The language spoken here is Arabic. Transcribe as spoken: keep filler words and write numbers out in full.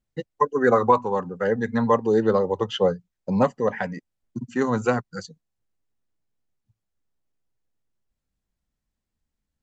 برضه بيلخبطوا برضه، فاهم؟ الاثنين برضه ايه بيلخبطوك شويه، النفط والحديد. فيهم الذهب والاسود.